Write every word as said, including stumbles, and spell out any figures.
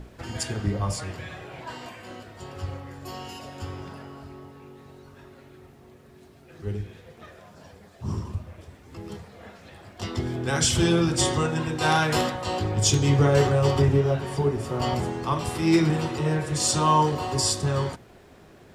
It's gonna be awesome. Ready? Nashville, it's burning tonight. It should be right around, baby, like a forty-five. I'm feeling every song this town.